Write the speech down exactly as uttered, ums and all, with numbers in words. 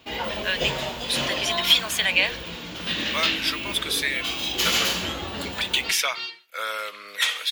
Euh, des grands groupes sont accusés de financer la guerre. Bah, je pense que c'est un peu plus compliqué que ça. Euh,